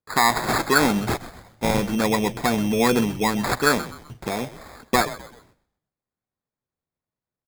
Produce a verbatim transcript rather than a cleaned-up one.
cross strings, and you know when we're playing more than one string, okay? But